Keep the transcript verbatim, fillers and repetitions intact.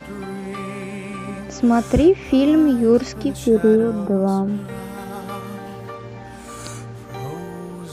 Смотри фильм «Юрский период два».